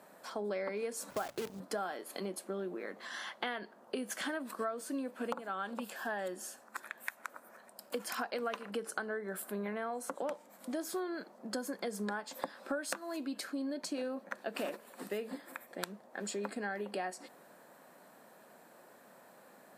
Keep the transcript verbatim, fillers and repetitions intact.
hilarious, but it does, and it's really weird. And it's kind of gross when you're putting it on because it's it, like it gets under your fingernails. Well, this one doesn't as much. Personally, between the two, okay, the big thing, I'm sure you can already guess.